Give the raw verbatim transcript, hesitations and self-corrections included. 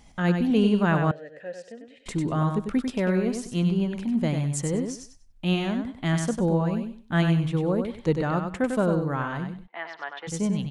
I believe I was accustomed to all the precarious Indian conveyances, and, as a boy, I enjoyed the dog travaux ride as much as any.